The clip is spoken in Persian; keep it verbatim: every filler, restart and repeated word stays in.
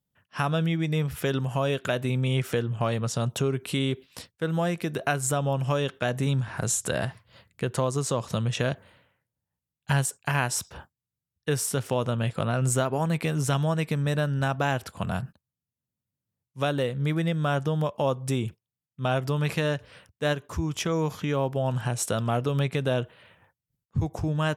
همه میبینیم فیلم های قدیمی، فیلم های مثلا ترکی، فیلم هایی که از زمان های قدیم هسته که تازه ساخته میشه، از اسب استفاده میکنن، زبانی که زمانی که میرن نبرد کنن. ولی میبینیم مردم عادی، مردمی که در کوچه و خیابان هستن، مردمی که در حکومت